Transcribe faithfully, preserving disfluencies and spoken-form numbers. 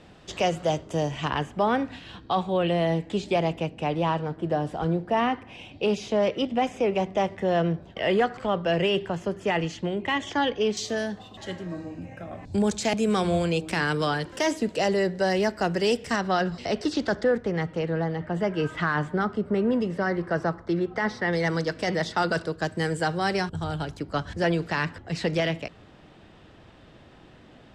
Kezdett házban, ahol kisgyerekekkel járnak ide az anyukák, és itt beszélgettek Jakab Réka szociális munkással, és Mocsedima Mónikával. Kezdjük előbb Jakab Rékával. Egy kicsit a történetéről ennek az egész háznak. Itt még mindig zajlik az aktivitás, remélem, hogy a kedves hallgatókat nem zavarja. Hallhatjuk az anyukák és a gyerekek